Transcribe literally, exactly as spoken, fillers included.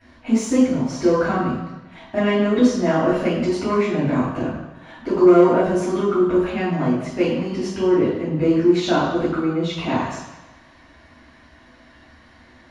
his signals still coming, and I noticed now a faint distortion about them, the glow of his little group of handlights faintly distorted and vaguely shot with a greenish cast.